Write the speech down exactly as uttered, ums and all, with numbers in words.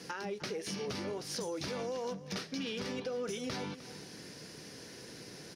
相手そよそよ緑の